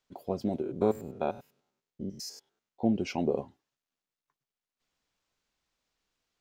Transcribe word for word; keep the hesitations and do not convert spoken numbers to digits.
Croisement de Bob Bass, comte de Chambord.